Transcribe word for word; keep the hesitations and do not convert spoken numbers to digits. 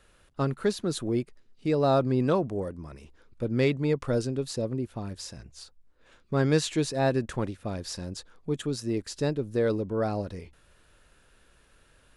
On Christmas week, he allowed me no board money, but made me a present of seventy-five cents. My mistress added twenty-five cents, which was the extent of their liberality.